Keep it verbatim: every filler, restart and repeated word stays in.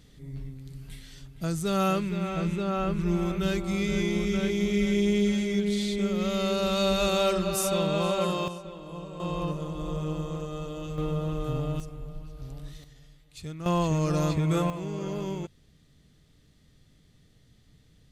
ازم رو نگیر شرمسار کنارم بمون